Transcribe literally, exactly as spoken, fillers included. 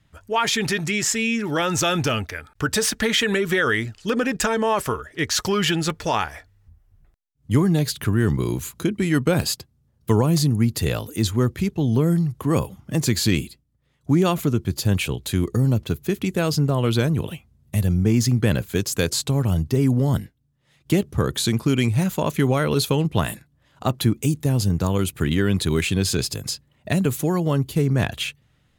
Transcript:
Washington, D C runs on Dunkin'. Participation may vary. Limited time offer. Exclusions apply. Your next career move could be your best. Verizon Retail is where people learn, grow, and succeed. We offer the potential to earn up to fifty thousand dollars annually and amazing benefits that start on day one. Get perks including half off your wireless phone plan, up to eight thousand dollars per year in tuition assistance, and a four oh one k match.